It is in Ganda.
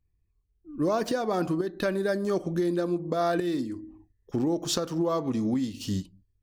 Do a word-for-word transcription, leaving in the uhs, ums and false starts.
Lwaki abantu bettanira nnyo okugenda mu bbaala eyo ku Lwokusatu lwa buli wiiki?